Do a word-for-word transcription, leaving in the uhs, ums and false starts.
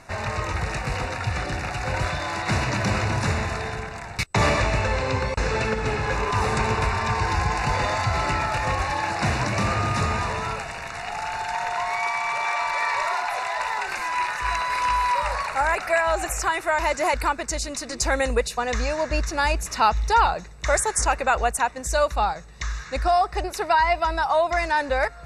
All right, girls, it's time for our head-to-head competition to determine which one of you will be tonight's top dog. First, let's talk about what's happened so far. Nicole couldn't survive on the over and under.